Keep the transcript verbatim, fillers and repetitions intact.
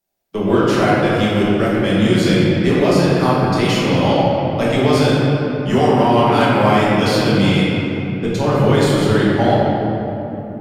the word track that he would recommend using, it wasn't confrontational at all. Like, it wasn't, "You're wrong, I'm right, listen to me." The tone of voice was very calm.